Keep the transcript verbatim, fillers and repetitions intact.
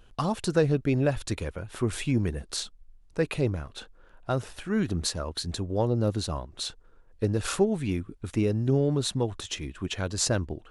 After they had been left together for a few minutes, they came out and threw themselves into one another's arms, in the full view of the enormous multitude which had assembled.